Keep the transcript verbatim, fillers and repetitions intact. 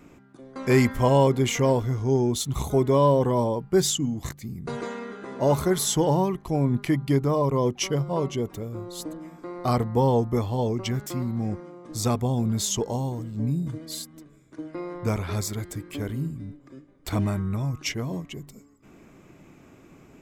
ای پادشاه حسن خدا را بسوختیم، آخر سؤال کن که گدا را چه حاجت است؟ ارباب حاجتیم و زبان سؤال نیست، در حضرت کریم تمنا چه حاجت است؟